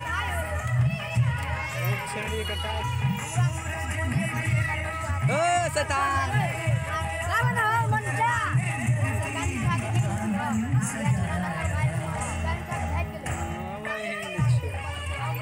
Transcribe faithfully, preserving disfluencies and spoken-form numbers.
Oh, setan.